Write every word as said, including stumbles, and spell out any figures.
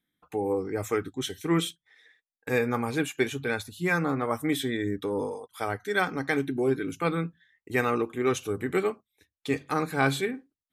από διαφορετικούς εχθρούς, ε, να μαζέψει περισσότερα στοιχεία, να αναβαθμίσει το, το χαρακτήρα, να κάνει ό,τι μπορεί τέλος πάντων για να ολοκληρώσει το επίπεδο, και αν χάσει